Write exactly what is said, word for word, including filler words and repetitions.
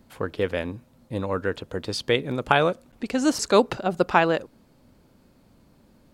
were given in order to participate in the pilot? Because the scope of the pilot